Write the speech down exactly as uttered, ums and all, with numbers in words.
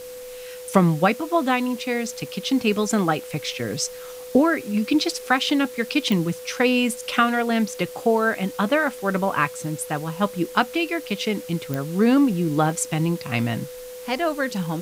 From wipeable dining chairs to kitchen tables and light fixtures. Or you can just freshen up your kitchen with trays, counter lamps, decor, and other affordable accents that will help you update your kitchen into a room you love spending time in. Head over to home